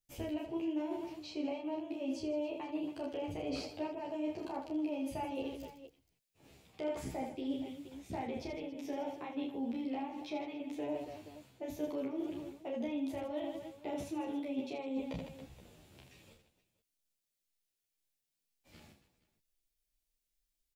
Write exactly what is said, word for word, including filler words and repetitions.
अस्तरला पूर्ण शिलाई मारून घ्यायची आहे आणि कपड्याचा एक्स्ट्रा भाग आहे तो कापून घ्यायचा आहे। टक्ससाठी साडेचार इंच आणि उभीला चार इंच असं करून अर्धा इंचावर टक्स मारून घ्यायचे आहेत।